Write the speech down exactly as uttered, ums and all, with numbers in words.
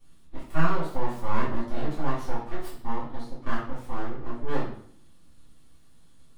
It follows, therefore, that the intellectual principle is the proper form of will.